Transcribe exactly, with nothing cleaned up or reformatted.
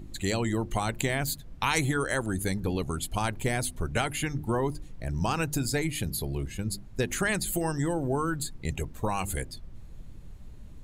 Scale your podcast? I Hear Everything delivers podcast production, growth, and monetization solutions that transform your words into profit.